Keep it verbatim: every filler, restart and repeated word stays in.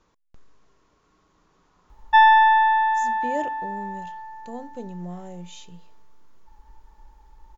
сбер умер тон понимающий